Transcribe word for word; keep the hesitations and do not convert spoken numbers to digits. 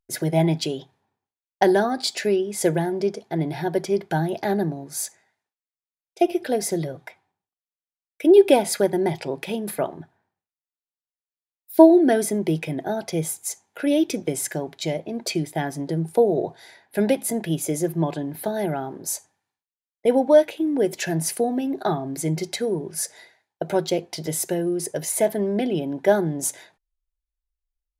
with energy. A large tree surrounded and inhabited by animals. Take a closer look. Can you guess where the metal came from? Four Mozambican artists created this sculpture in two thousand four from bits and pieces of modern firearms. They were working with transforming arms into tools, a project to dispose of seven million guns